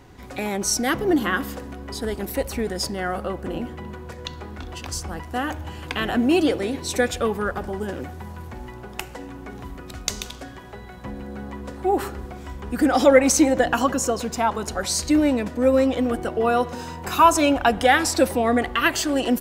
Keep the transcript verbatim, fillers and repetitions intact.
and snap them in half so they can fit through this narrow opening, just like that, and immediately stretch over a balloon. Whew. You can already see that the Alka-Seltzer tablets are stewing and brewing in with the oil, causing a gas to form and actually